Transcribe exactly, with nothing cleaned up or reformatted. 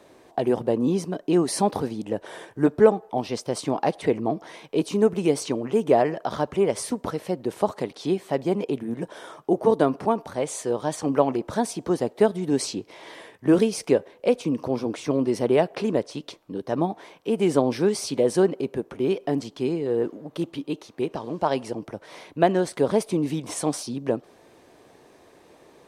à l'urbanisme et au centre-ville. Le plan en gestation actuellement est une obligation légale, rappelait la sous-préfète de Forcalquier, Fabienne Ellul, au cours d'un point presse rassemblant les principaux acteurs du dossier. Le risque est une conjonction des aléas climatiques, notamment, et des enjeux si la zone est peuplée, indiquée euh, ou équipée, pardon, par exemple. Manosque reste une ville sensible.